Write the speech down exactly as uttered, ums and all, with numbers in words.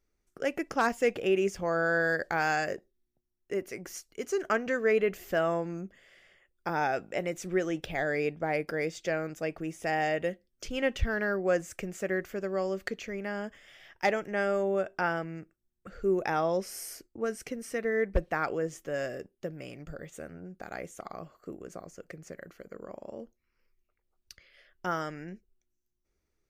like a classic eighties horror. Uh, it's it's an underrated film, uh, and it's really carried by Grace Jones, like we said. Tina Turner was considered for the role of Katrina. I don't know um, who else was considered, but that was the the main person that I saw who was also considered for the role. Um,